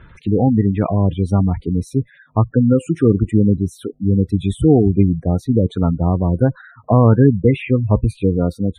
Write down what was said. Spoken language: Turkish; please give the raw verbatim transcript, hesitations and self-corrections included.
on birinci Ağır Ceza Mahkemesi hakkında suç örgütü yöneticisi, yöneticisi olduğu iddiasıyla açılan davada Ağır'ı beş yıl hapis cezasına